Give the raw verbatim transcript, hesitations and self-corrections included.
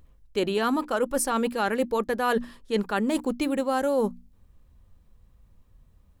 தெரியாம கருப்பசாமிக்கு அரளி போட்டதால் என் கண்ணை குத்தி விடுவாரோ?